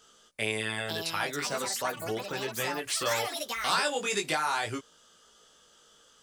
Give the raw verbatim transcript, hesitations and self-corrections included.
and the Tigers have a slight bullpen advantage, so I will be the guy who